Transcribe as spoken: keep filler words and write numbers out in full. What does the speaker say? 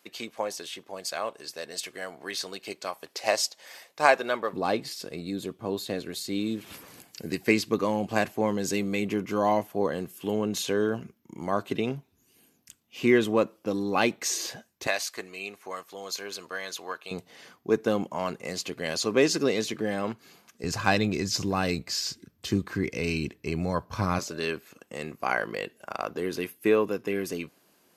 the key points that she points out is that Instagram recently kicked off a test to hide the number of likes a user post has received. The Facebook-owned platform is a major draw for influencer marketing. Here's what the likes test could mean for influencers and brands working with them on Instagram. So basically, Instagram is hiding its likes to create a more positive environment. Uh, there's a feel that there's a